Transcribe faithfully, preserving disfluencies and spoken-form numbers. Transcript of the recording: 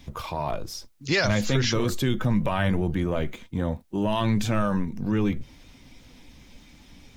cause. Yeah, and I think sure. those two combined will be like, you know, long term, really